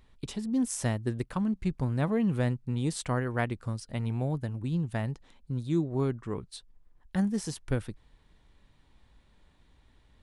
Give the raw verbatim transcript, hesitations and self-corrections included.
It has been said that the common people never invent new starter radicals any more than we invent new word roots. And this is perfect.